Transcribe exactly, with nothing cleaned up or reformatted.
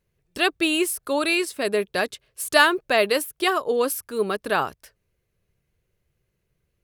ترٛے پیٖس queries feather touch stamp pads کیٛاہ اوس قۭمتھ راتھ؟